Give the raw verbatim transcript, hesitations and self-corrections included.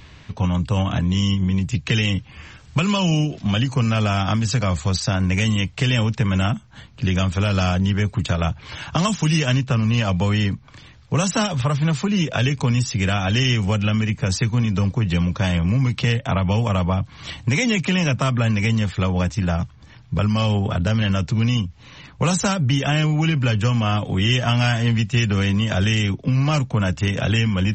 kononton ani miniti kelen balmaw Mali konna la an bɛ se ka fɔ san nɛgɛ ɲɛ kelen o tɛmɛna tileganfɛla la ni bɛ kucala an ka foli ani tanuni abaw ye walasa farafina foli ale kɔni sigira ale Voix de l'Amérique seko ni donko jɛmukan ye mun bɛ kɛ araba o araba nɛgɛ ɲɛ kelen ka taa bila nɛgɛ ɲɛ fila wagati la balmaw a daminɛna tuguni walasa bi an ye wele bila jɔn ma o ye an ka invité dɔ ye ni ale Umar Konate ale Mali